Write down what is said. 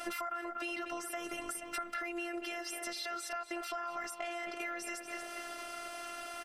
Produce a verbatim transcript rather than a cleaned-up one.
For unbeatable savings, from premium gifts to show-stopping flowers and irresistible.